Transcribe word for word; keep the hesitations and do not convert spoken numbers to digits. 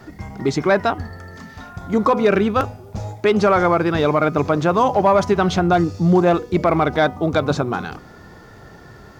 bicicleta, i un cop hi arriba, penja la gabardina i el barret al penjador o va vestit amb xandall model hipermercat un cap de setmana?